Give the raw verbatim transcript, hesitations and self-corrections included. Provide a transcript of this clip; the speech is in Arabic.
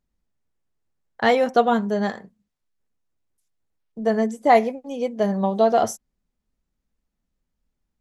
ايوه طبعا، ده انا ده انا دي تعجبني جدا الموضوع ده اصلا.